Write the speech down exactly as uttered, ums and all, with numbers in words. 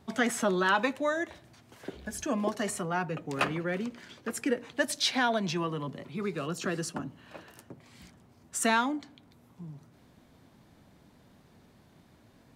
Multisyllabic word. Let's do a multisyllabic word. Are you ready? Let's get it. Let's challenge you a little bit. Here we go. Let's try this one. Sound.